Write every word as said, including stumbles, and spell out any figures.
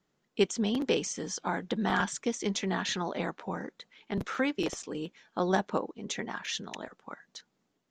Its main bases are Damascus International Airport and previously Aleppo International Airport.